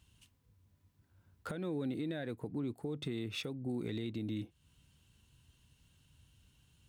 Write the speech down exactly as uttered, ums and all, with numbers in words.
Kano woni inaare ko ɓuri ko toye coggu e leydi ndi.